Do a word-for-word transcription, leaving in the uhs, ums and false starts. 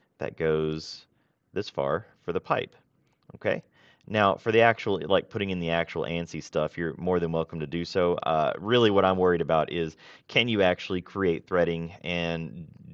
that goes this far for the pipe. Okay. Now, for the actual, like putting in the actual ANSI stuff, you're more than welcome to do so. Uh, really what I'm worried about is, can you actually create threading and